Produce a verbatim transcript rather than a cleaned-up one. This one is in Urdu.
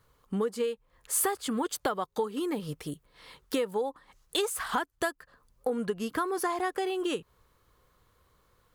مجھے سچ مچ توقع ہی نہیں تھی کہ وہ اس حد تک عمدگی کا مظاہرہ کریں گے۔